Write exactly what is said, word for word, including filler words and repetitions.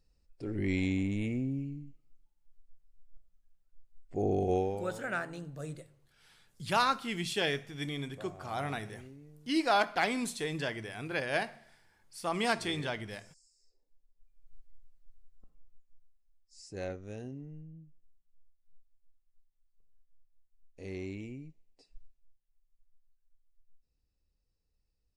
three, four. ಗೋಸ್ಕರ ನಿಂಗೆ ಬೈದೆ. ಯಾಕೆ ಈ ವಿಷಯ ಎತ್ತಿದ್ದೀನಿ ಅನ್ನೋದಕ್ಕೂ ಕಾರಣ ಇದೆ. ಈಗ ಟೈಮ್ಸ್ ಚೇಂಜ್ ಆಗಿದೆ, ಅಂದರೆ ಸಮಯ ಚೇಂಜ್ ಆಗಿದೆ. seven, eight,